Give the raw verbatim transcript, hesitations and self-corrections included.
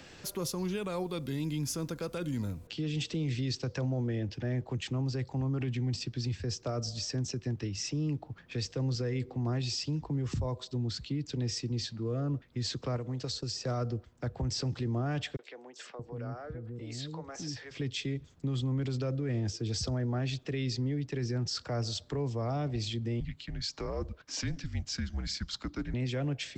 A situação geral da dengue em Santa Catarina. O que a gente tem visto até o momento, né? Continuamos aí com o número de municípios infestados de cento e setenta e cinco, já estamos aí com mais de cinco mil focos do mosquito nesse início do ano. Isso, claro, muito associado à condição climática, que é muito favorável, e isso começa a se refletir nos números da doença. Já são aí mais de três mil e trezentos casos prováveis de dengue aqui no estado, cento e vinte e seis municípios catarinenses já notificados